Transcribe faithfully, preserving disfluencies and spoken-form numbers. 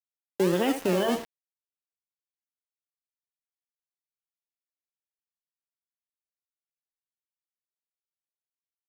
C'est vrai, c'est vrai.